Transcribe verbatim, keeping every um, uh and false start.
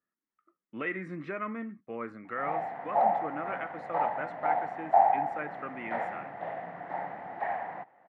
Ladies and gentlemen, boys and girls, welcome to another episode of Best Practices Insights from the Inside.